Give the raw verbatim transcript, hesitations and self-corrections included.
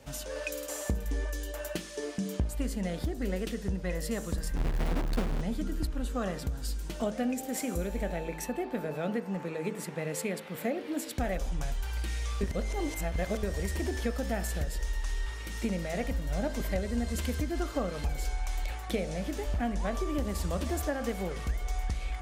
Στη συνέχεια επιλέγετε την υπηρεσία που σας ενδιαφέρει και ελέγχετε τις προσφορές μας. Όταν είστε σίγουροι ότι καταλήξατε, επιβεβαιώνετε την επιλογή της υπηρεσίας που θέλετε να σας παρέχουμε. Όταν το βρίσκεται πιο κοντά σας, την ημέρα και την ώρα που θέλετε να επισκεφτείτε το χώρο μας και ελέγχετε αν υπάρχει διαθεσιμότητα στα ραντεβού.